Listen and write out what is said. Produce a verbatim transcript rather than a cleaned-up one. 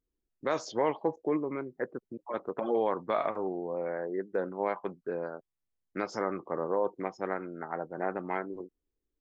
بس هو الخوف كله من حتة إن هو يتطور بقى ويبدأ إن هو ياخد مثلا قرارات مثلا على بني آدم معين،